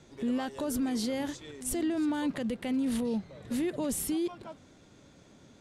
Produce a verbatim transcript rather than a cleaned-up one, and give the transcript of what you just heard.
La cause majeure, c'est le manque de caniveaux. Vu aussi